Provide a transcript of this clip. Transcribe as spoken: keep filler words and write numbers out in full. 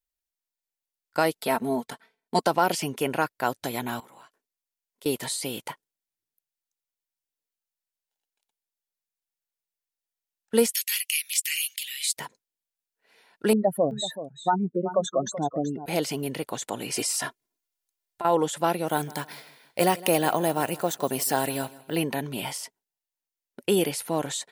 Kaikkea muuta, mutta varsinkin rakkautta ja naurua. Kiitos siitä. Lista tärkeimmistä henkilöistä. Linda Force, vanhempi rikoskonstaapeli Helsingin rikospoliisissa. Paulus Varjoranta, eläkkeellä oleva rikoskomissaario, Lindan mies. Iris Force,